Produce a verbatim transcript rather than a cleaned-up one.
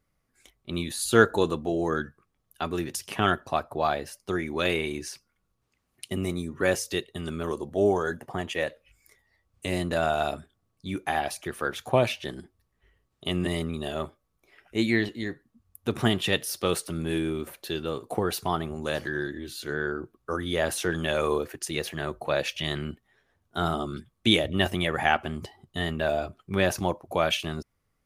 and you circle the board, I believe it's counterclockwise three ways, and then you rest it in the middle of the board, the planchette, and uh, you ask your first question. And then, you know, it, you're, you're, the planchette's supposed to move to the corresponding letters or, or yes or no, if it's a yes or no question. Um, but yeah, nothing ever happened. And uh, we asked multiple questions.